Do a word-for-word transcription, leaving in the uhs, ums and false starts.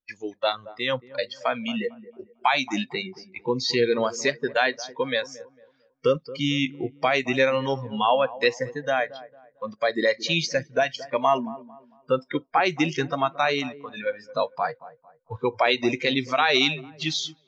de voltar no tempo é de família. O pai dele tem isso. E quando chega numa certa idade, isso começa. Tanto que o pai dele era normal até certa idade. Quando o pai dele atinge certa idade, fica maluco. Tanto que o pai dele tenta matar ele quando ele vai visitar o pai. Porque o pai dele quer livrar ele disso.